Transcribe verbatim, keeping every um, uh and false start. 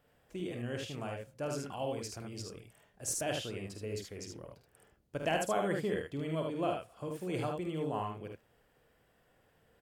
healthy and nourishing life doesn't always come easily, especially in today's crazy world. But that's why we're here, doing what we love, hopefully helping you along with